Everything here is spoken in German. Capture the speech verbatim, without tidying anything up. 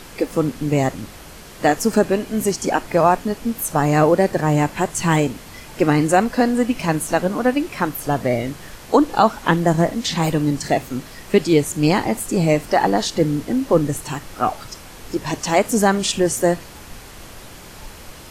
gefunden werden. Dazu verbünden sich die Abgeordneten zweier oder dreier Parteien. Gemeinsam können sie die Kanzlerin oder den Kanzler wählen und auch andere Entscheidungen treffen, für die es mehr als die Hälfte aller Stimmen im Bundestag braucht. Die Parteizusammenschlüsse